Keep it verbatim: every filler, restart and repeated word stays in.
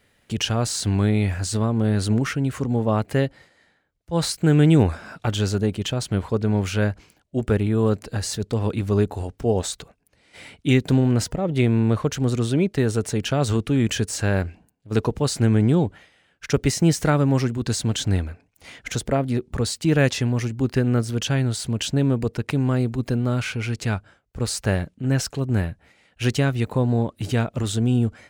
І час ми з вами змушені формувати постне меню, адже за деякий час ми входимо вже у період Святого і Великого посту. І тому насправді ми хочемо зрозуміти за цей час, готуючи це великопостне меню, що пісні страви можуть бути смачними, що справді прості речі можуть бути надзвичайно смачними, бо таким має бути наше життя просте, нескладне, життя, в якому, я розумію,